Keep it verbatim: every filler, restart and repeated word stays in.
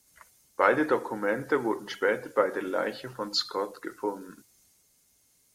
Beide Dokumente wurden später bei der Leiche von Scott gefunden.